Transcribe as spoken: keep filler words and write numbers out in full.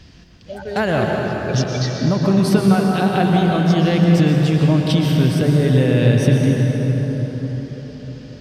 Alors, donc nous sommes à Albi en direct du Grand Kiff, ça y est, c'est le début.